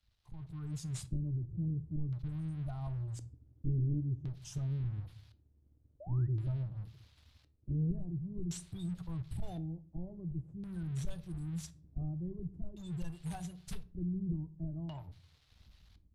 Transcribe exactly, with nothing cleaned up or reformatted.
corporation spent over twenty-four billion dollars in leadership training and development. And yet, if you were to speak or poll all of the senior executives, uh, they would tell you that it hasn't tipped the needle at all.